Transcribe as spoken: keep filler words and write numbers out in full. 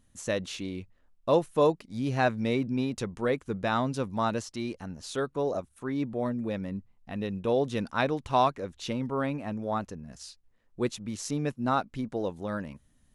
said she. "O folk, ye have made me to break the bounds of modesty and the circle of free-born women, and indulge in idle talk of chambering and wantonness, which beseemeth not people of learning.